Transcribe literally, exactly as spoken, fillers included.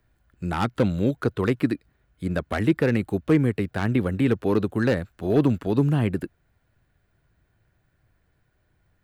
நாத்தம் மூக்க துளைக்குது. இந்த பள்ளிக்கரணை குப்பை மேட்டை தாண்டி வண்டியில போறதுக்குள்ள போதும் போதும்னு ஆயிடுது.